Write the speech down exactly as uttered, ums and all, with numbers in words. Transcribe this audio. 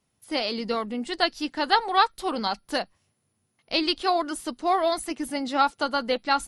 elli dördüncü dakikada Murat Torun attı. elli iki Ordu Spor on sekizinci haftada deplasman